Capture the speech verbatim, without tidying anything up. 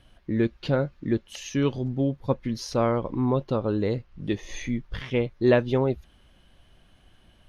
Le quand le turbopropulseur motorlet de fut prêt, l'avion effectua